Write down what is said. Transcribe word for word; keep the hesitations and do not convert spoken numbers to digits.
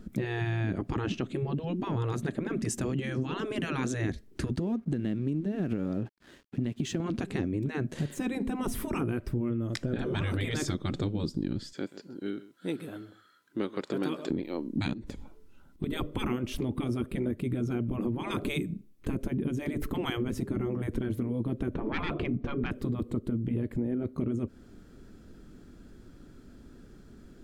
a parancsnoki modulban van, az nekem nem tiszta, hogy ő valamiről azért tudod, de nem mindenről. Hogy neki sem mondtak el mindent. Hát szerintem az fura lett volna. Tehát nem, mert ő még össze akarta hozni azt. Tehát ő igen. Meg akarta tehát menteni a, a bánt. Ugye a parancsnok az, akinek igazából, ha valaki, tehát hogy azért itt komolyan veszik a ranglétrás dolgokat, tehát ha valaki többet tudott a többieknél, akkor ez a